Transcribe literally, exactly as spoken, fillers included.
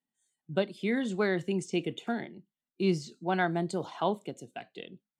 But here's where things take a turn is when our mental health gets affected.